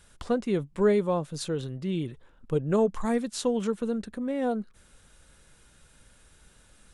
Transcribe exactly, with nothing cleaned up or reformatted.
Plenty of brave officers indeed, but no private soldier for them to command.